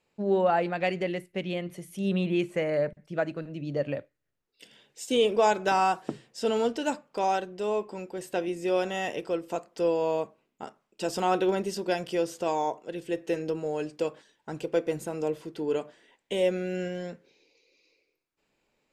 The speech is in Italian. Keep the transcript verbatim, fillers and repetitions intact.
Tu hai magari delle esperienze simili, se ti va di condividerle. Sì, guarda, sono molto d'accordo con questa visione e col fatto, ah, cioè sono argomenti su cui anch'io sto riflettendo molto, anche poi pensando al futuro. Ehm,